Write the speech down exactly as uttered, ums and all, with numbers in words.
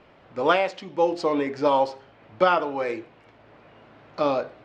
The last two bolts on the exhaust, by the way, uh,